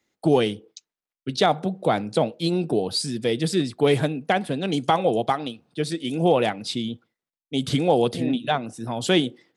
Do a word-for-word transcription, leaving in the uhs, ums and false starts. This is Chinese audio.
鬼比较不管这种因果是非，就是鬼很单纯，那你帮我我帮你，就是银货两讫，你挺我我挺你这样子、嗯、所以